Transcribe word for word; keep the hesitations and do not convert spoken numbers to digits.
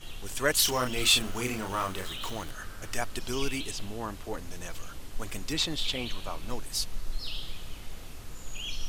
With threats to our nation waiting around every corner, adaptability is more important than ever. When conditions change without notice,